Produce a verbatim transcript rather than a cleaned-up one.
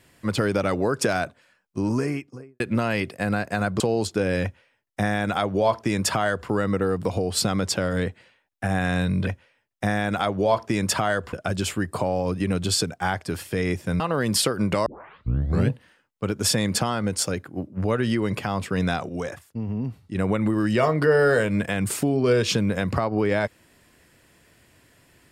cemetery that I worked at late, late at night, and I and I Souls Day, and I walked the entire perimeter of the whole cemetery, and and I walked the entire. I just recalled, you know, just an act of faith and honoring certain dark, mm-hmm. right? But at the same time, it's like, what are you encountering that with? Mm-hmm. You know, when we were younger and and foolish and and probably act.